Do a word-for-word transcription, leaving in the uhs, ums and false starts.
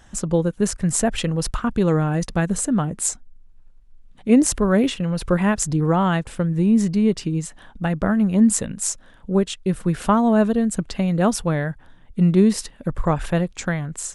possible that this conception was popularized by the Semites. Inspiration was perhaps derived from these deities by burning incense, which, if we follow evidence obtained elsewhere, induced a prophetic trance.